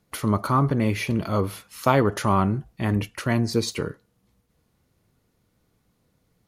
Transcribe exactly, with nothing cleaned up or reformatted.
from a combination of thyratron and transistor.